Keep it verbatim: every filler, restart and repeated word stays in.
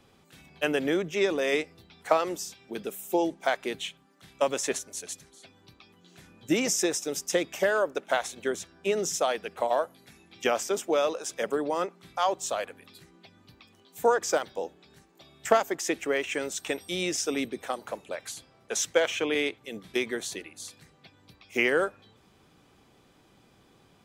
And the new G L A comes with the full package of assistance systems. These systems take care of the passengers inside the car just as well as everyone outside of it. For example, traffic situations can easily become complex, especially in bigger cities. Here,